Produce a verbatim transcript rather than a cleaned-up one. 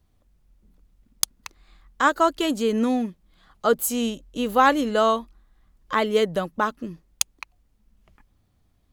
Akɔkejenu ɔti ivali lɔ aliɛ dɔnkpakun.